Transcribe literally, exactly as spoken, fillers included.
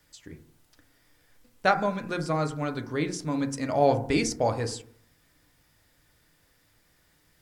history. That moment lives on as one of the greatest moments in all of baseball history.